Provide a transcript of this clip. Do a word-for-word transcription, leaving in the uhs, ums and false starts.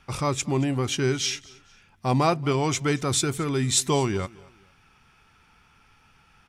אחת שמונים ושש, עמד בראש בית הספר להיסטוריה.